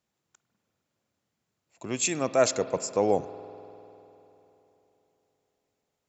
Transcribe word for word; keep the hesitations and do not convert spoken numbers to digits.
включи наташка под столом